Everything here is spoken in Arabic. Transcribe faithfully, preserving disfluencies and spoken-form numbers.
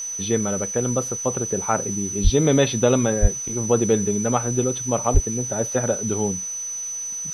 الجيم، انا بتكلم بس في فتره الحرق دي. الجيم ماشي، ده لما تيجي في بادي بيلدينج، انما احنا دلوقتي في مرحله ان انت عايز تحرق دهون.